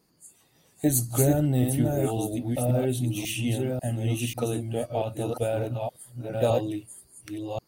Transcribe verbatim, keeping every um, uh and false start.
His grandnephew was the Irish musician and music collector Arthur Baron Darley.